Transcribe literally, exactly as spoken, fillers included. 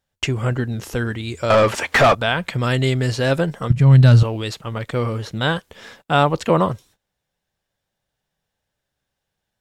two hundred thirty of the Cutback. My name is Evan. I'm joined as always by my co-host Matt. Uh, what's going on?